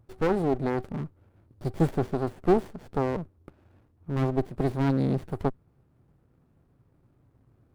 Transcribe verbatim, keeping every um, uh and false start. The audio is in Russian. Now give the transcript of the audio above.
используют для этого. Ты чувствуешь этот вкус, что, может быть, и призвание есть какое-то.